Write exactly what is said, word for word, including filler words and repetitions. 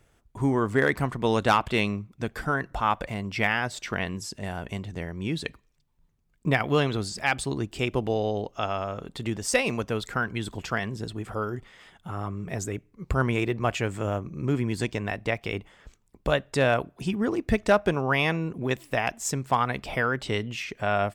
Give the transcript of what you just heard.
who were very comfortable adopting the current pop and jazz trends uh, into their music. Now, Williams was absolutely capable uh, to do the same with those current musical trends, as we've heard, um, as they permeated much of uh, movie music in that decade. But uh, he really picked up and ran with that symphonic heritage uh,